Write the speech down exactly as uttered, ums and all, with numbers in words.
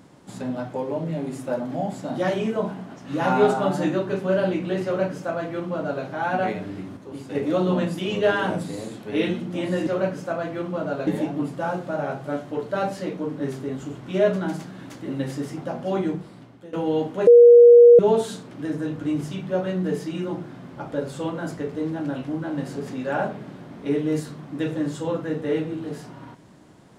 En la colonia Vista Hermosa. Ya ha ido. Ya ah, Dios concedió que fuera a la iglesia ahora que estaba yo en Guadalajara. Y que Dios lo bendiga. Él tiene, ahora que estaba yo en Guadalajara, dificultad para transportarse con, este, en sus piernas, necesita apoyo. Pero pues Dios desde el principio ha bendecido a personas que tengan alguna necesidad. Él es defensor de débiles.